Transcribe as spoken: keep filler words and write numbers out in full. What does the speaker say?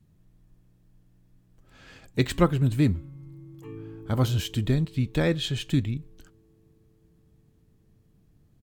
Ik sprak eens met Wim. Hij was een student die tijdens zijn studie